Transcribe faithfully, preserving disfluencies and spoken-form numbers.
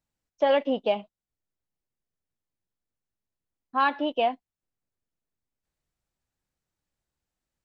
चलो ठीक है। हाँ ठीक है।